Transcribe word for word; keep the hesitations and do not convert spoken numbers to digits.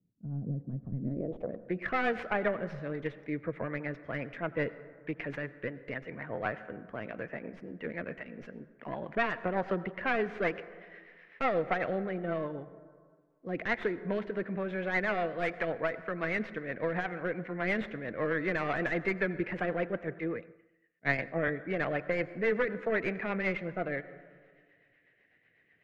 uh, like my primary instrument, because I don't necessarily just view performing as playing trumpet, because I've been dancing my whole life and playing other things and doing other things and all of that, but also because, like, oh, if I only know, like, actually, most of the composers I know, like, don't write for my instrument or haven't written for my instrument, or, you know, and I dig them because I like what they're doing, right? Or, you know, like, they've, they've written for it in combination with other